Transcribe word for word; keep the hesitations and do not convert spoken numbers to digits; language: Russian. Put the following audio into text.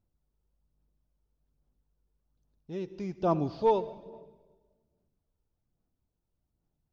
Эй, ты там ушел?